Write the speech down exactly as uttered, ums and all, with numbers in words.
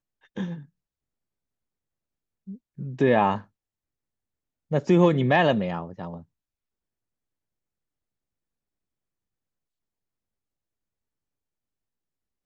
对啊，那最后你卖了没啊？我想问。